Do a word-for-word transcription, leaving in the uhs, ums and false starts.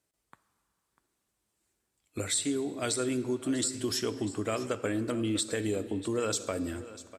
L'Arxiu ha esdevingut una institució cultural depenent del Ministeri de Cultura d'Espanya.